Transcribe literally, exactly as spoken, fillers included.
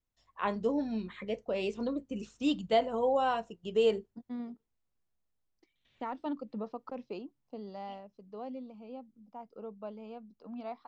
عندهم حاجات كويسه، عندهم التلفريك ده اللي هو في الجبال. مم. انت عارفة انا كنت بفكر في ايه، في ال- في الدول اللي هي بتاعت اوروبا، اللي هي بتقومي رايحة